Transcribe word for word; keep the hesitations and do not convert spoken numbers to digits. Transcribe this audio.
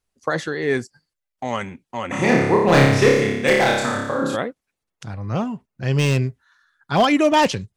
pressure is on on him. We're playing chicken. They got to turn first, right? I don't know. I mean, I want you to imagine